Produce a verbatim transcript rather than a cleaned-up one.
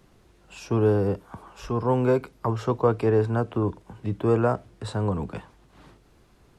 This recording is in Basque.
Zure zurrungek auzokoak ere esnatu dituela esango nuke.